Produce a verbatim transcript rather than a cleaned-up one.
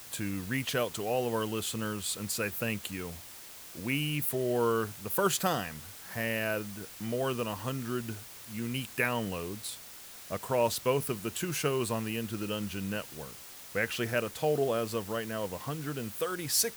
to reach out to all of our listeners and say thank you. We, for the first time, had more than one hundred unique downloads across both of the two shows on the Into the Dungeon network. We actually had a total as of right now of one hundred thirty-six